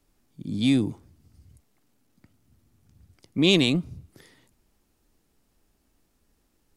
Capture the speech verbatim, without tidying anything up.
you. Meaning,